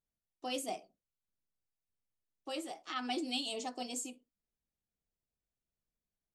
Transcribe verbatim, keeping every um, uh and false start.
Pois é, pois é. Ah, mas nem eu já conheci.